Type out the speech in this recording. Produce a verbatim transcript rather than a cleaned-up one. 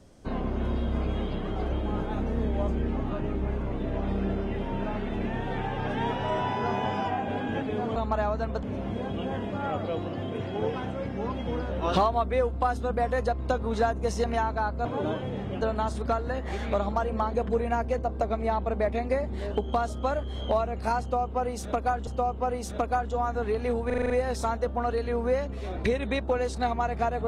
हमारे आवेदन हम अभी उपवास पर बैठे जब तक गुजरात के सीएम यहाँ का आकर ना स्वीकार ले और हमारी मांगे पूरी ना के तब तक हम यहाँ पर बैठेंगे उपवास पर। और खास तौर पर इस प्रकार तौर पर इस प्रकार जो रैली हुई है शांतिपूर्ण रैली हुई है, फिर भी पुलिस ने हमारे कार्य